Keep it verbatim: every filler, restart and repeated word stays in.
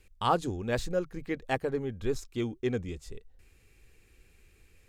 আজও national cricket একাডেমির dress কেউ এনে দিয়েছে